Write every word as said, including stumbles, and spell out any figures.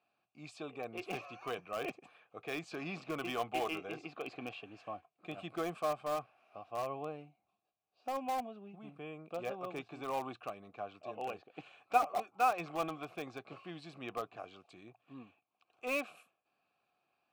he's still getting his fifty quid, right? Okay, so he's going to be on board with this. He's got his commission, he's fine. Can you yeah. keep going? Far, far? Far, far away. Someone was weeping. weeping. Yeah, okay, because they're always crying in Casualty. Oh, always. that, that is one of the things that confuses me about Casualty. Mm. If